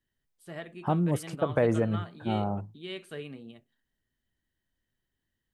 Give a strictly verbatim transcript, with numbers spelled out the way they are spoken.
शहर की हम कंपैरिजन उसकी गांव से कंपैरिजन, करना, ये हाँ। ये एक सही नहीं है।